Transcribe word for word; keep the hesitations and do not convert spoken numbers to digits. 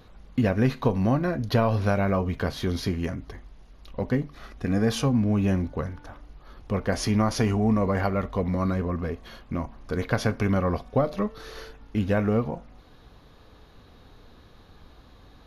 y habléis con Mona, ya os dará la ubicación siguiente. ¿Ok? Tened eso muy en cuenta. Porque así no hacéis uno, vais a hablar con Mona y volvéis. No, tenéis que hacer primero los cuatro y ya luego